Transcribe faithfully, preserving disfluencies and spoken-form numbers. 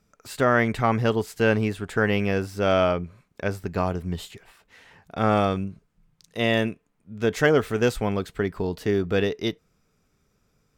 starring Tom Hiddleston. He's returning as uh, as the God of Mischief. Um, and the trailer for this one looks pretty cool too, but it, it